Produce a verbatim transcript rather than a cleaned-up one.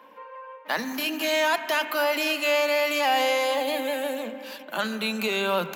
Nandinge hata kweli gerelia eh. Nandinge hata